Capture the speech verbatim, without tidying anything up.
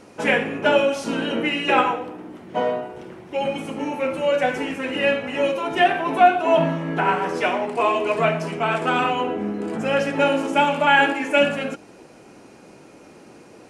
全都是必要。公司部分作价其实也不由衷，见不转多，大小报告乱七八糟，这些都是上班的生存。